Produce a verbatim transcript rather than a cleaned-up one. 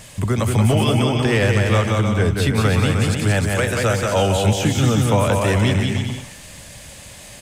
begynder at formode nu, det er, når klokken er ti minutter i ni, så skal vi have en fredagssang, og sandsynligheden for, at det er min